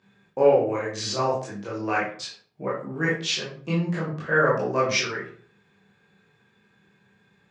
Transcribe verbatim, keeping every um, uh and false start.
Oh, what exalted delight! What rich and incomparable luxury!